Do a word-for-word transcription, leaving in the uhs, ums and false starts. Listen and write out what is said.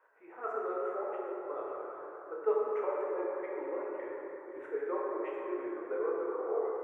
He has an unfortunate manner and doesn't try to make people like him if they don't wish to do it of their own accord.